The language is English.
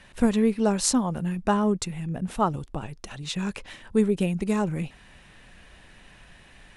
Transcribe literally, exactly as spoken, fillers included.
Frederic Larsan and I bowed to him, and followed by Daddy Jacques, we regained the gallery.